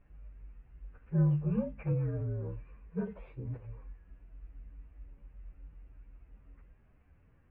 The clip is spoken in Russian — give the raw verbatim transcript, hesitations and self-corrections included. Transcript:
Недельное мультфильм.